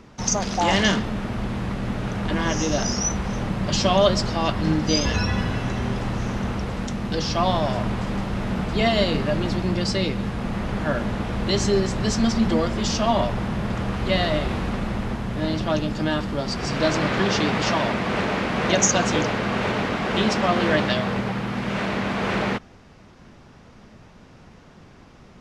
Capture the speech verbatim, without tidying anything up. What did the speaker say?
It's like that. Yeah, I know. I know how to do that. A shawl is caught in the dam. The shawl. Yay! That means we can go save her. This is this must be Dorothy's shawl. Yay! And then he's probably gonna come after us because he doesn't appreciate the shawl. Yep, that's it. He's probably right there.